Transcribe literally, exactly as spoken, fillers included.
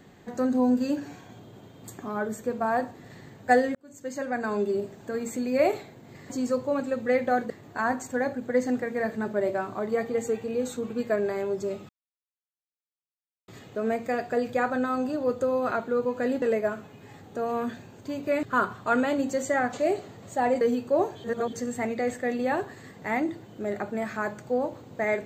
बर्तन धोऊंगी और उसके बाद कल कुछ स्पेशल बनाऊंगी, तो इसलिए चीज़ों को मतलब ब्रेड और आज थोड़ा प्रिपरेशन करके रखना पड़ेगा और रिया की रसोई के लिए शूट भी करना है मुझे। तो मैं कल क्या बनाऊंगी वो तो आप लोगों को कल ही मिलेगा, तो ठीक है। हाँ, और मैं नीचे से आके सारी दही को अच्छे से सैनिटाइज कर लिया एंड मैं अपने हाथ को पैर